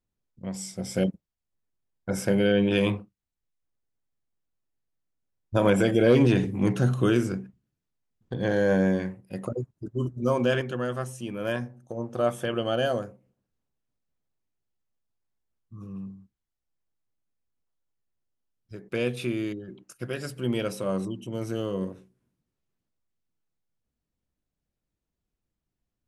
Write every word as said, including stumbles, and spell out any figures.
Nossa, essa é, essa é grande, hein? Não, mas é grande, muita coisa. É, é quando não devem tomar vacina, né? Contra a febre amarela? Hum. Repete, repete as primeiras só, as últimas eu.